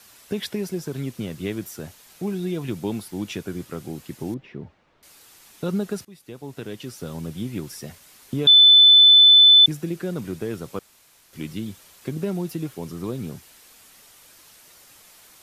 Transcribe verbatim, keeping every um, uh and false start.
Так что если Сорнит не объявится, пользу я в любом случае от этой прогулки получу. Однако спустя полтора часа он объявился. Я издалека наблюдая за парой людей, когда мой телефон зазвонил.